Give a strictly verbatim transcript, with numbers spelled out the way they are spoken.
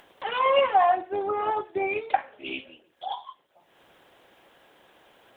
I love the world, baby.